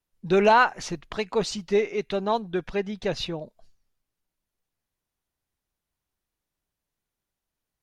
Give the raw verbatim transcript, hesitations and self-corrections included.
De là cette précocité étonnante de prédication.